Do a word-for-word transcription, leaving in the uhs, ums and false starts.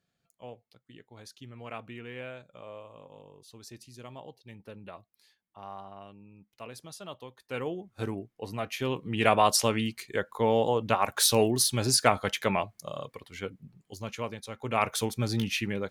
o takový jako hezký memorabilie uh, související s hrama od Nintendo. A ptali jsme se na to, kterou hru označil Míra Václavík jako Dark Souls mezi skákačkama, uh, protože označovat něco jako Dark Souls mezi ničím je tak